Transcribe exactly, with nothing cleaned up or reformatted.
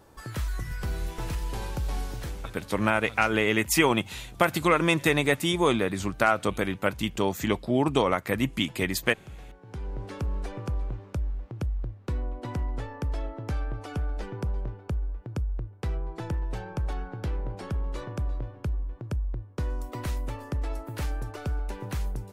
Per tornare alle elezioni, particolarmente negativo il risultato per il partito filocurdo, l'H D P, che rispetto